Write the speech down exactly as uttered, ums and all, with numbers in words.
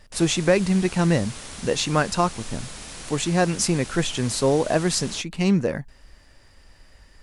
So she begged him to come in, that she might talk with him, for she hadn't seen a Christian soul ever since she came there.